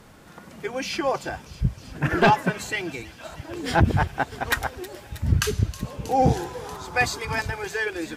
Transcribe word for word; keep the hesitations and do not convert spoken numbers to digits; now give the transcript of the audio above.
Who was shorter, apart from singing? Ooh, especially when there were Zulus